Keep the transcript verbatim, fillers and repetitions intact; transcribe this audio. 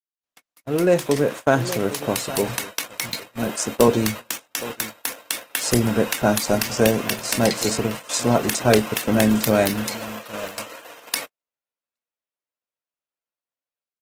A little bit fatter if possible. Makes the body seem a bit fatter, so it makes it sort of slightly tapered from end to end.